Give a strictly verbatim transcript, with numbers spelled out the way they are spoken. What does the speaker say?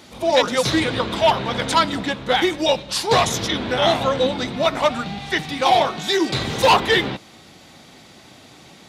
And he'll be in your car by the time you get back. He won't trust you now. Over only one hundred fifty dollars. Are you fucking...